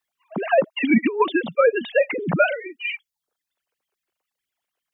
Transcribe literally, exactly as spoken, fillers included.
Two daughters by the second marriage.